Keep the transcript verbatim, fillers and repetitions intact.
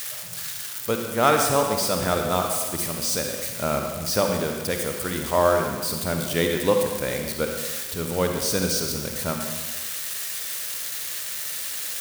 But God has helped me somehow to not become a cynic. Um, he's helped me to take a pretty hard and sometimes jaded look at things, but to avoid the cynicism that comes